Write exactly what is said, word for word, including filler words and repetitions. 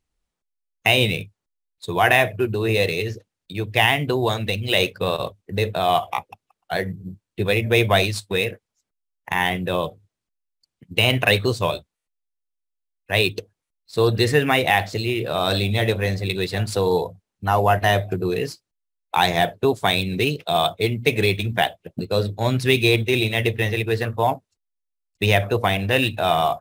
any. So what I have to do here is, you can do one thing like uh, uh, uh, divide by y square and uh, then try to solve, right? So this is my actually uh, linear differential equation. So now what I have to do is, I have to find the uh, integrating factor, because once we get the linear differential equation form, we have to find the uh,